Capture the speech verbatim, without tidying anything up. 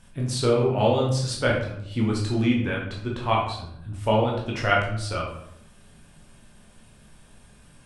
And so, all unsuspecting, he was to lead them to the toxin and fall into the trap himself.